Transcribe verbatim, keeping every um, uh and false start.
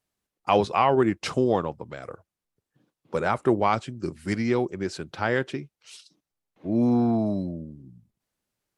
I was already torn on the matter. But after watching the video in its entirety, ooh,